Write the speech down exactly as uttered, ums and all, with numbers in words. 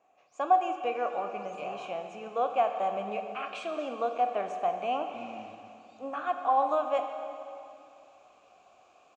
Some of these bigger organizations, you look at them and you actually look at their spending, mm. not all of it